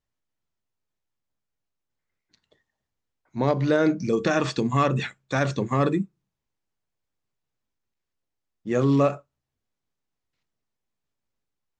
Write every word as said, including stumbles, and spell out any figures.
ما بلاند. لو تعرف توم هاردي، تعرف توم هاردي؟ يلا.